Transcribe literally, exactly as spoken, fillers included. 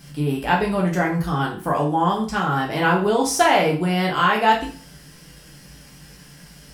geek. I've been going to Dragon Con for a long time, and I will say when I got the